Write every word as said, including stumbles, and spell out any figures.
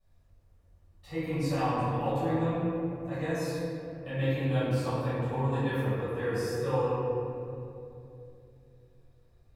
taking sounds and altering them, I guess, and making them something totally different, but there's still